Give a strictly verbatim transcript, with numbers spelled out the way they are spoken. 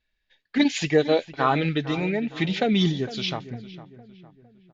günstigere Rahmenbedingungen für die Familie zu schaffen.